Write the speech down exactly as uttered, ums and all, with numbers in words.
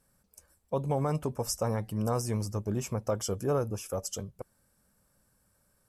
Od momentu powstania gimnazjum zdobyliśmy także wiele doświadczeń